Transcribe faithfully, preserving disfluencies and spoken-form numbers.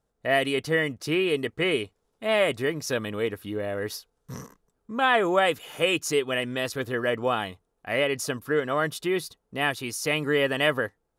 How do you turn tea into pee? Eh, drink some and wait a few hours. My wife hates it when I mess with her red wine. I added some fruit and orange juice. Now she's sangrier than ever.